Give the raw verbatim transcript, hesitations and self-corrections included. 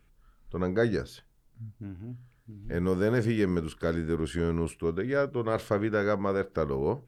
τον αγκάγιασε. Mm-hmm. Mm-hmm. Ενώ δεν έφυγε με τους καλύτερους Ιωνούς τότε για τον ΑΒΓ λόγο.